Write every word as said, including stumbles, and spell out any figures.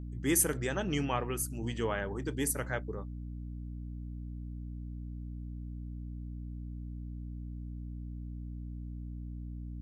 Base रख दिया ना, न्यू मार्वल्स मूवी जो आया वही तो बेस रखा है पूरा।